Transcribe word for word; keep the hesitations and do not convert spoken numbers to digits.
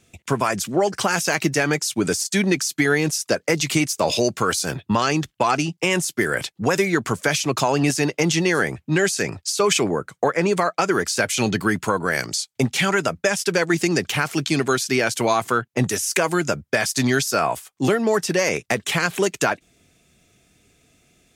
provides world-class academics with a student experience that educates the whole person, mind, body, and spirit. Whether your professional calling is in engineering, nursing, social work, or any of our other exceptional degree programs, encounter the best of everything that Catholic University has to offer and discover the best in yourself. Learn more today at catholic dot